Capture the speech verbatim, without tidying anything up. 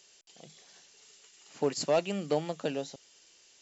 Volkswagen дом на колесах.